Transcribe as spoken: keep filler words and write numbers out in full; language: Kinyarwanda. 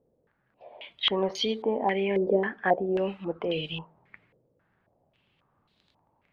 Jenoside ariyo njya ariyo mudeli